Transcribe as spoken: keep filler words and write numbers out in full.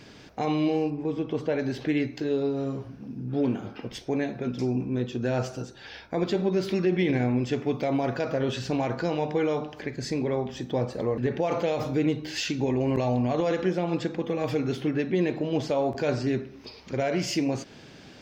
Am văzut o stare de spirit uh, bună, pot spune, pentru meciul de astăzi. Am început destul de bine, am început, am marcat, am reușit să marcăm, apoi la, cred că singura situație a lor. De poartă a venit și golul unu la unu. A doua repriză am început la fel destul de bine, cu Musa, o ocazie rarisimă.